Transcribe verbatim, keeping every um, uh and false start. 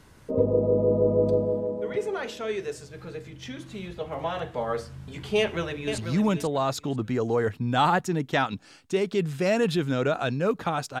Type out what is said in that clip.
The reason I show you this is because if you choose to use the harmonic bars, you can't really use... Really you went to law school to be a lawyer, not an accountant. Take advantage of Nota, a no-cost